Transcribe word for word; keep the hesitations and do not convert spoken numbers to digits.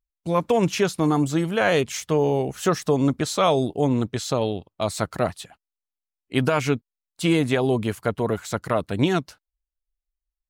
Платон честно нам заявляет, что все, что он написал, он написал о Сократе. И даже те диалоги, в которых Сократа нет,